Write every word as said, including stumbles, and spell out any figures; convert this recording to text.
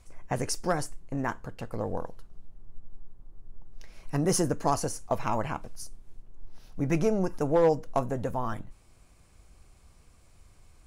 as expressed in that particular world. And this is the process of how it happens. We begin with the world of the divine.